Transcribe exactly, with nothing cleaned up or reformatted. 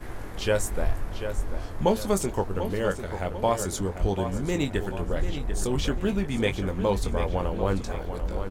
Just that. Just that. Most of us in corporate America have bosses who are pulled in many different directions, so we should really be making the most of our one-on-one time with them.